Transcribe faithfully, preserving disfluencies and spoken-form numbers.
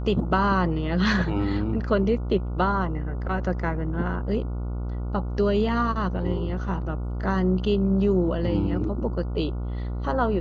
ติดบ้านเนี้ยค่ะ อืเป็นคนมที่ติดบ้านเนี่ยค่ะก็จะกลายเป็นว่าเอ้ยปรับตัวยากอะไรอย่างเงี้ยค่ะแบบการกินอยู่อะไรอือย่างเงี้ยเพราะปกมติถ้าเราอยู่